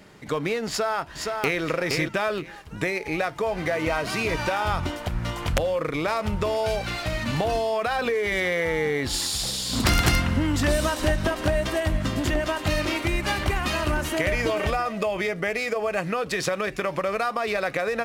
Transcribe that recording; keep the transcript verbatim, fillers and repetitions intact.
Comienza el recital de La Conga y allí está Orlando Morales. Llévate tapete, llévate mi vida, que agarras. Querido Orlando, bienvenido, buenas noches a nuestro programa y a la cadena